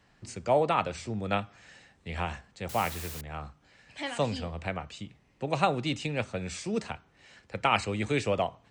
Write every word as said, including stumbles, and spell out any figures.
如此高大的树木呢？你看这话就是怎么样？奉承和拍马屁。不过汉武帝听着很舒坦，他大手一挥说道：